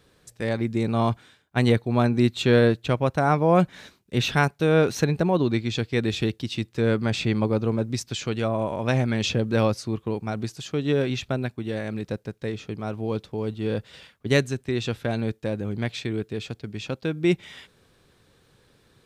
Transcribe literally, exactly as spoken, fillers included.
el idén a Anjelko Mandic csapatával, és hát szerintem adódik is a kérdés, hogy egy kicsit mesélj magadról, mert biztos, hogy a, a vehemensebb Dehalt szurkolók már biztos, hogy ismernek, ugye említetted te is, hogy már volt, hogy, hogy edzettél is a felnőttel, de hogy megsérültél, stb. stb.